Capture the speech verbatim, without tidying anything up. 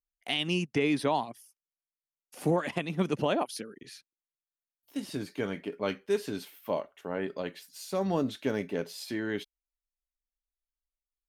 any days off for any of the playoff series. This is going to get, like, this is fucked, right? Like, someone's going to get serious